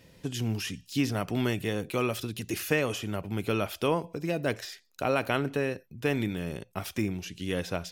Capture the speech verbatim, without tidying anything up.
της μουσικής να πούμε και, και όλο αυτό και τη θέωση να πούμε και όλο αυτό, παιδιά εντάξει, καλά κάνετε, δεν είναι αυτή η μουσική για εσάς.